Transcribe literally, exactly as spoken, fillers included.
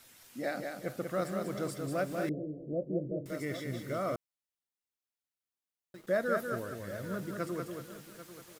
Yeah, yeah. If the if president would just let the, let the investigation go, better for him, because it would